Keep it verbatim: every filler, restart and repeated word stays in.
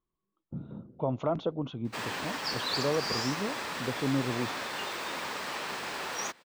Quan França ha aconseguit tot això, es curà de per vida de fer més rebustos.